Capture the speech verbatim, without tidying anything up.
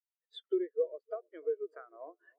z których go ostatnio wyrzucano,